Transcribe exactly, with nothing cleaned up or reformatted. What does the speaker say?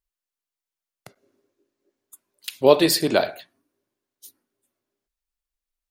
What is he like?